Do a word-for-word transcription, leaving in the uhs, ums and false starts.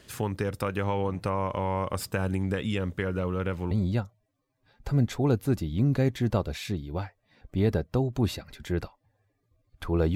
fontért adja havonta a, a Sterling, de ilyen például a Revolut. 一样，他们除了自己应该知道的事以外，别的都不想去知道。除了